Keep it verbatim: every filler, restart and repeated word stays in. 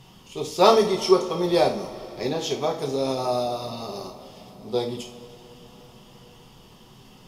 što sami ги чуат фамилијарно, а иначе вака за да ги